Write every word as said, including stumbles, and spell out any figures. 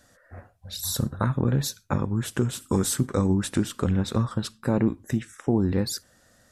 Son árboles, arbustos o subarbustos con las hojas caducifolias.